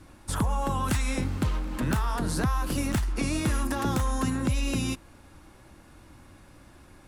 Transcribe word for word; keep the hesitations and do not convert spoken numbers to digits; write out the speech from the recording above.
Сході на захід і вдалині.